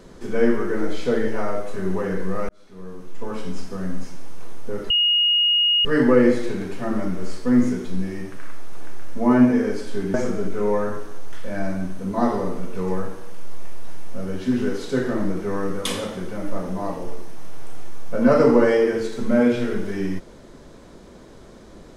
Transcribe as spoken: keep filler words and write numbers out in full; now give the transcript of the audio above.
Today we're going to show you how to weigh a garage door with torsion springs. There are three ways to determine the springs that you need. One is to the size of the door and the model of the door. Uh, there's usually a sticker on the door that will help to identify the model. Another way is to measure the